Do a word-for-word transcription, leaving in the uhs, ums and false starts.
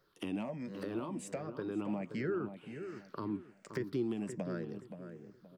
And I'm and I'm stopping, and I'm like, you're I'm fifteen minutes behind it.